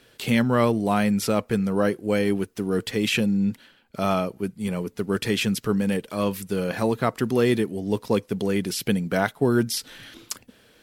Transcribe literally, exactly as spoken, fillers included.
camera lines up in the right way with the rotation, uh, with, you know, with the rotations per minute of the helicopter blade, it will look like the blade is spinning backwards.